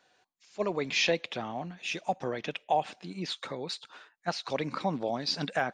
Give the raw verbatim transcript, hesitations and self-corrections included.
Following shakedown, she operated off the East Coast, escorting convoys and aircraft.